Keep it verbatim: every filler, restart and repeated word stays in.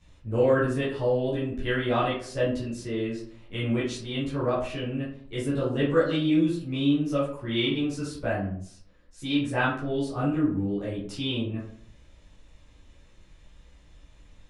Nor does it hold in periodic sentences in which the interruption is a deliberately used means of creating suspense. See examples under Rule eighteen.